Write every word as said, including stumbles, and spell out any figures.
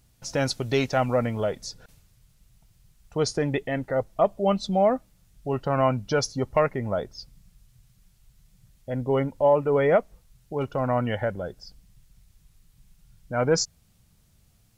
stands for daytime running lights. Twisting the end cap up once more will turn on just your parking lights. And going all the way up will turn on your headlights. Now this